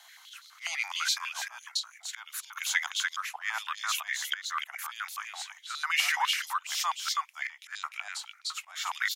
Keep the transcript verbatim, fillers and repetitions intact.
meaningless nonsense instead of focusing on sickers' realities facing American families. Let me show you something, something can happen. That's why somebody's